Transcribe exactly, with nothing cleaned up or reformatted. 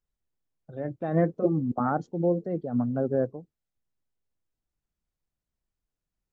Red planet तो Mars को बोलते हैं क्या, मंगल ग्रह को?